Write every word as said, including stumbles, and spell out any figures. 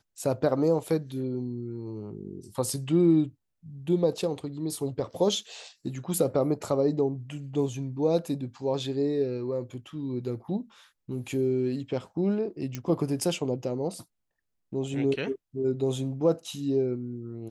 Ça permet en fait de... Enfin, ces deux, deux matières, entre guillemets, sont hyper proches. Et du coup, ça permet de travailler dans, deux- dans une boîte et de pouvoir gérer euh, ouais, un peu tout euh, d'un coup. Donc, euh, hyper cool. Et du coup, à côté de ça, je suis en alternance dans une, Ok. euh, dans une boîte qui, euh,